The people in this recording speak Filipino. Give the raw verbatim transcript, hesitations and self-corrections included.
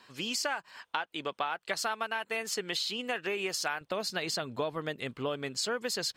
visa at iba pa. At kasama natin si Miss Sheena Reyes Santos na isang Government Employment Services